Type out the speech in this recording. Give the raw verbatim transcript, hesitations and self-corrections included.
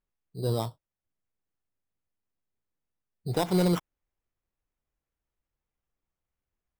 جدع. انت عارف ان انا مش